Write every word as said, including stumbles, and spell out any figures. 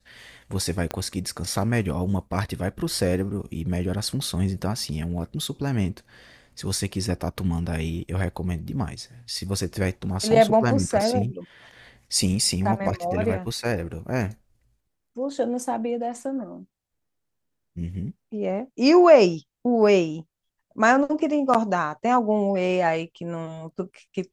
você vai conseguir descansar melhor, uma parte vai pro cérebro e melhora as funções, então assim, é um ótimo suplemento. Se você quiser estar tomando aí, eu recomendo demais. Se você tiver que tomar só Ele um é bom pro suplemento assim, cérebro, sim, sim, pra uma parte dele vai memória. pro cérebro, é. Puxa, eu não sabia dessa, não. Uhum. E é. E o whey? O whey. Mas eu não queria engordar. Tem algum whey aí que não, tu- que, que